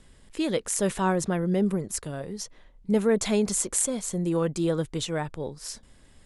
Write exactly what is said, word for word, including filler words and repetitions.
Felix, so far as my remembrance goes, never attained to success in the ordeal of bitter apples.